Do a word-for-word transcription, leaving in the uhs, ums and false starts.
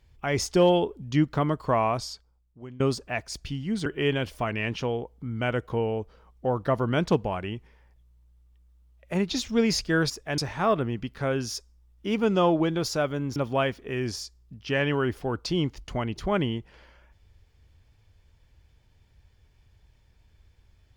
I still do come across Windows X P user in a financial, medical, or governmental body. And it just really scares and to hell to me, because even though Windows seven's end of life is January fourteenth, twenty twenty,